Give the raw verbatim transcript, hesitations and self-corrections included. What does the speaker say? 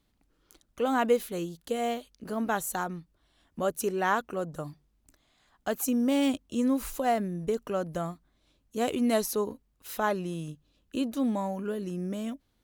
Klong a ɓefai kɛ geng basam mɔ tsi la klɔdɔng ɔtsi me inu fwɛm be klɔdɔng ya une so fali idumɔ lɔli me